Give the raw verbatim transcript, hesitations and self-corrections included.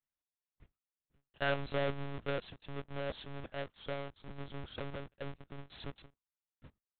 Townsend University of Nursing and Health Sciences and also an evidence city.